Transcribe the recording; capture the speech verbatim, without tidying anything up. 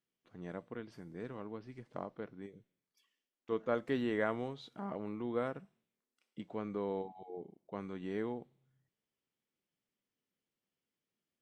Doña por el sendero, algo así que estaba perdido. Total que llegamos a un lugar y cuando, cuando llego,